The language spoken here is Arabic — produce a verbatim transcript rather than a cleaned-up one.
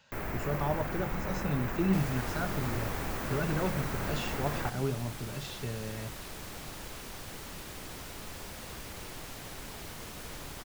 وشويه عبط كده، بحيث اصلا ان الفيلينجز نفسها في, في الوقت دوت ما بتبقاش واضحه قوي، او ما بتبقاش آه